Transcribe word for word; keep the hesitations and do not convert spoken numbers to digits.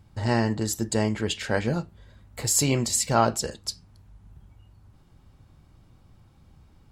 The hand is the dangerous treasure. Cassim discards it.